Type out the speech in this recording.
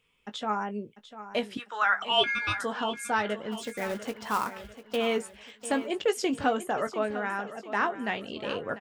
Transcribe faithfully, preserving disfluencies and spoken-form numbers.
touch on if people are on the mental health side of Instagram and TikTok is some interesting posts that were going around about nine eight eight where